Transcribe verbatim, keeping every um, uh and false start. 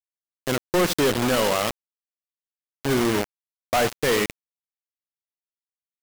And of course we have Noah, who by faith